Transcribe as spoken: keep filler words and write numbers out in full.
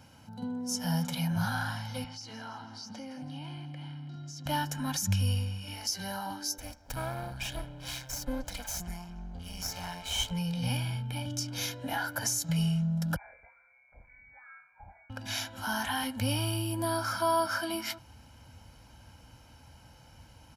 Задремали звезды в небе, спят морские звезды тоже. Смотрит сны изящный лебедь, мягко спит. Воробей на хахле